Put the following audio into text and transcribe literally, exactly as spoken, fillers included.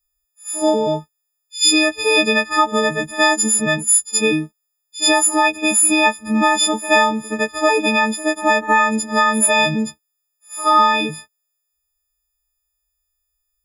Cheers created a couple of advertisements, too. Just like this year's commercial film for the clothing and footwear brand Land's End. five